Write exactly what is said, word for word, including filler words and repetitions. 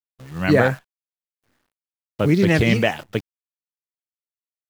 Remember? Yeah. But, we didn't but have came e- back. But